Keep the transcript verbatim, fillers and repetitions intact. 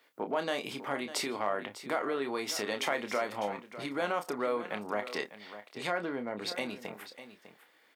But one night he partied too hard, got really wasted, and tried to drive home. He ran off the road and wrecked it. He hardly remembers anything.